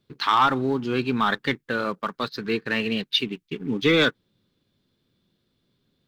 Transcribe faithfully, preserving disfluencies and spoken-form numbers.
थार वो जो है कि मार्केट पर्पज़ से देख रहे हैं कि नहीं अच्छी दिखती है। मुझे